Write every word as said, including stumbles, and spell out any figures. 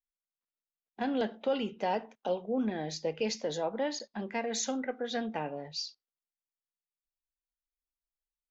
En l'actualitat algunes d'aquestes obres encara són representades.